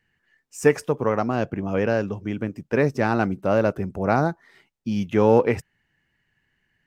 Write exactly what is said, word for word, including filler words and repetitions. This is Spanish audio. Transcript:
Sexto programa de primavera del dos mil veintitrés, ya a la mitad de la temporada, y yo